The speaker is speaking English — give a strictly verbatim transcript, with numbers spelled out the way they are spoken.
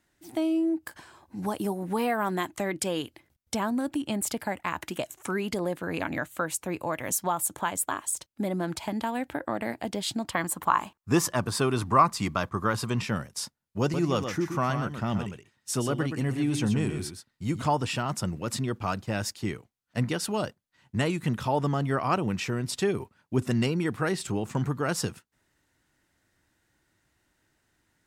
Think what you'll wear on that third date. Download the Instacart app to get free delivery on your first three orders while supplies last. Minimum ten dollars per order. Additional terms apply. This episode is brought to you by Progressive Insurance. Whether, Whether you love, love true crime, crime or comedy, comedy celebrity, celebrity interviews, interviews or news, news, you call the shots on what's in your podcast queue. And guess what? Now you can call them on your auto insurance too with the Name Your Price tool from Progressive.